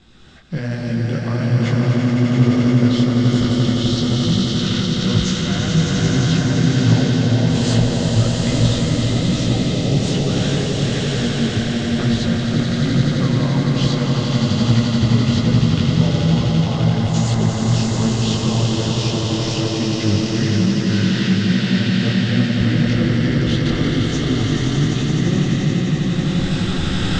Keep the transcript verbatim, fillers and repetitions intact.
And I'm joining the S M fifty-seven. The fan is running off. The A C also off. I set the heat around seventy-nine percent of my Volkswagen started second generation. The temperature is thirty-four degrees here.